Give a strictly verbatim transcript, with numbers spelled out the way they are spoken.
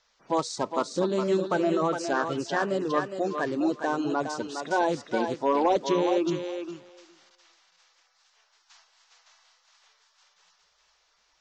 Sa patuloy niyong panonood sa aking channel, huwag pong kalimutang mag-subscribe. Thank you for watching.